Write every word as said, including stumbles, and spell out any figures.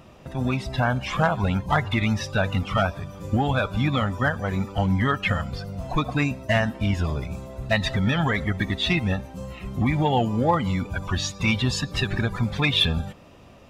To waste time traveling or getting stuck in traffic. We'll help you learn grant writing on your terms, quickly and easily. And to commemorate your big achievement, we will award you a prestigious certificate of completion